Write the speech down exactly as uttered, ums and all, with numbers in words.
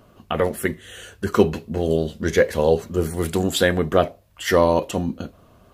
I don't think the club will reject all. They've, we've done the same with Bradshaw, Tom,